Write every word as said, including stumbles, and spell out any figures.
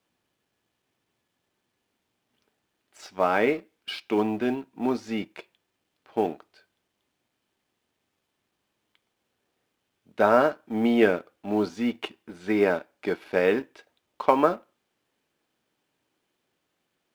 Zwei Stunden Musik. Punkt. Da mir Musik sehr gefällt, Komma,